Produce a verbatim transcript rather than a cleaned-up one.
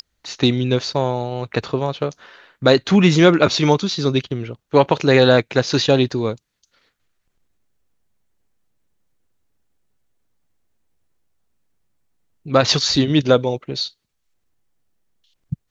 C'était mille neuf cent quatre-vingts, tu vois. Bah, tous les immeubles, absolument tous, ils ont des clims, genre. Peu importe la, la classe sociale et tout, ouais. Bah, surtout c'est humide là-bas en plus.